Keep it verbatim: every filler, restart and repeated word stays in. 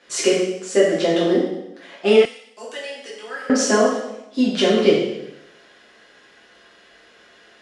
"Skip," said the gentleman, and opening the door himself, he jumped in.